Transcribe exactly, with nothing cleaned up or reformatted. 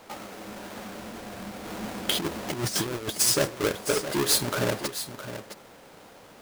keep these letters separate, but give some kind of, give some kind of